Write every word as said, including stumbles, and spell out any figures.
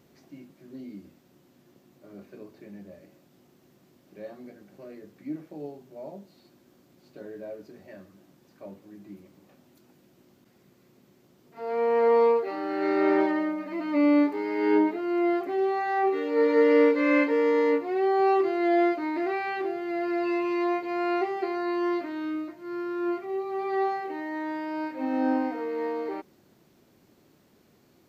sixty-three of a fiddle tune a day. Today I'm going to play a beautiful waltz, started out as a hymn. It's called Redeemed.